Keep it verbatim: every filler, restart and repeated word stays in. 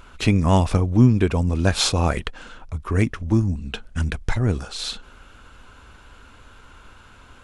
King Arthur wounded on the left side, a great wound and a perilous.